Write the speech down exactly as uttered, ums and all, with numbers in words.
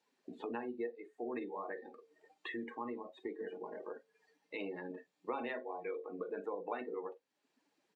And so now you get a forty watt amp, two twenty watt speakers or whatever, and run it wide open, but then throw a blanket over it.